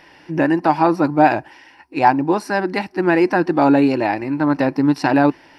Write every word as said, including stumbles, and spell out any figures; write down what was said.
ده انت وحظك بقى. يعني بص، دي احتماليتها بتبقى قليلة، يعني انت ما تعتمدش عليها